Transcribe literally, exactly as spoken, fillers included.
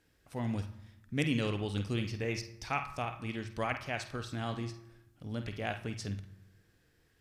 forum with many notables, including today's top thought leaders, broadcast personalities, Olympic athletes, and